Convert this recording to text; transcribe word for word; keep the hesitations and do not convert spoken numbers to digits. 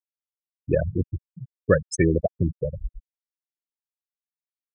yeah, it's great to see all the back together.